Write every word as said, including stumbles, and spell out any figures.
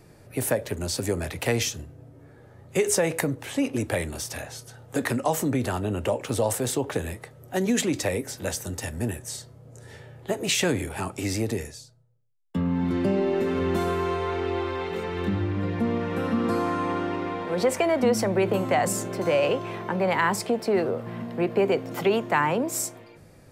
the effectiveness of your medication. It's a completely painless test that can often be done in a doctor's office or clinic and usually takes less than ten minutes. Let me show you how easy it is. We're just going to do some breathing tests today. I'm going to ask you to repeat it three times.